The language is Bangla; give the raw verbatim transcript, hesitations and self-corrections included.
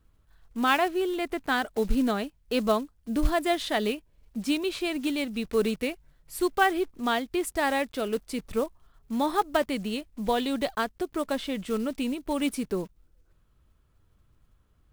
মাড়াভিল্লেতে তাঁর অভিনয় এবং দুহাজার সালে জিমি শেরগিলের বিপরীতে সুপারহিট মাল্টি স্টারার চলচ্চিত্র মহাব্বতে দিয়ে বলিউডে আত্মপ্রকাশের জন্য তিনি পরিচিত।